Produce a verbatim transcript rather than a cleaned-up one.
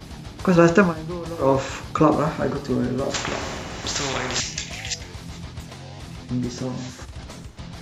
Cause last time I go a lot of club lah, I go to a lot of club, so I in this song.